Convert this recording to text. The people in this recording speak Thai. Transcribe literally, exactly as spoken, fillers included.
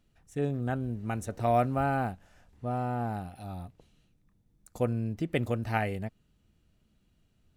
ซึ่งนั่นมันสะท้อนว่าว่าคนที่เป็นคนไทยนะ